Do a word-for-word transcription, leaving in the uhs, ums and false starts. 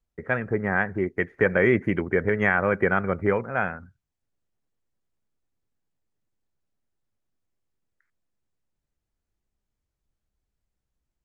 Cái khác lên thuê nhà ấy, thì cái tiền đấy thì chỉ đủ tiền thuê nhà thôi, tiền ăn còn thiếu nữa là.